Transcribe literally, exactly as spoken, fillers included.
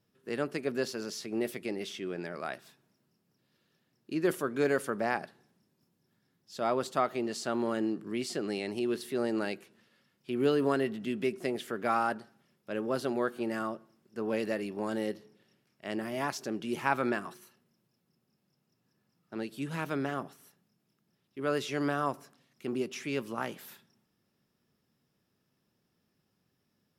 They don't think of this as a significant issue in their life, either for good or for bad. So I was talking to someone recently, and he was feeling like he really wanted to do big things for God, but it wasn't working out the way that he wanted. And I asked him, do you have a mouth? I'm like, you have a mouth. You realize your mouth can be a tree of life.